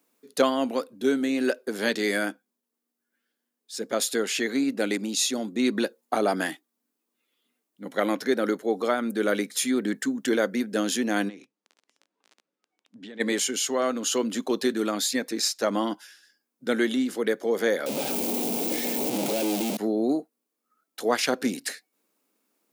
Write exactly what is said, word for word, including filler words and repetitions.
Septembre deux mille vingt et un. C'est Pasteur Chéri dans l'émission Bible à la main. Nous allons entrer dans le programme de la lecture de toute la Bible dans une année. Bien-aimés, ce soir, nous sommes du côté de l'Ancien Testament, dans le livre des Proverbes. Nous allons lire pour trois chapitres.